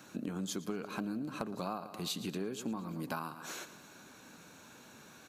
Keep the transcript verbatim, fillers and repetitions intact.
연습을 하는 하루가 되시기를 소망합니다.